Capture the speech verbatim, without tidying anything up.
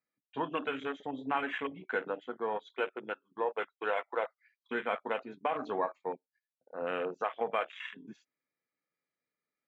Trudno też zresztą znaleźć logikę, dlaczego sklepy meblowe, które akurat, w których akurat jest bardzo łatwo e, zachować